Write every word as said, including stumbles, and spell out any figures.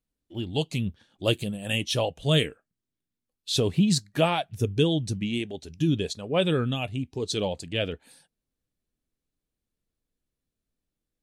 looking like an N H L player. So he's got the build to be able to do this. Now, whether or not he puts it all together,